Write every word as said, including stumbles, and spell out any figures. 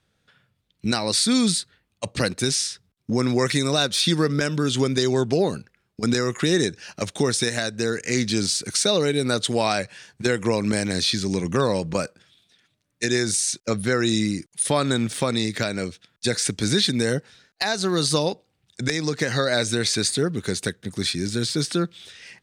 Nala Su's apprentice, when working in the lab, she remembers when they were born, when they were created. Of course, they had their ages accelerated, and that's why they're grown men and she's a little girl. But it is a very fun and funny kind of juxtaposition there. As a result, they look at her as their sister because technically she is their sister.